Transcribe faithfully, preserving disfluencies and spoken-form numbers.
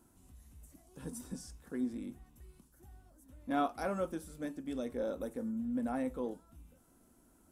That's just crazy. Now, I don't know if this was meant to be like a like a maniacal